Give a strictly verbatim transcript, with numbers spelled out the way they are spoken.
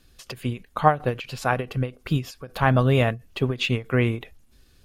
defeat, Carthage decided to make peace with Timoleon, to which he agreed.